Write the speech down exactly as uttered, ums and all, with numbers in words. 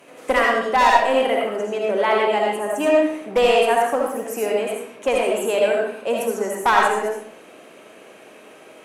tramitar el reconocimiento, la legalización de esas construcciones que se hicieron en sus espacios